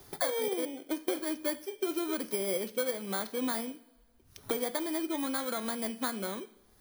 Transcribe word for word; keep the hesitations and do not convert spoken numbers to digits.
Pues está chistoso porque esto de Mastermind, pues ya también es como una broma en el fandom.